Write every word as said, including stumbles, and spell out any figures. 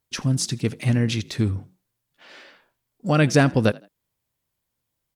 which ones to give energy to. One example that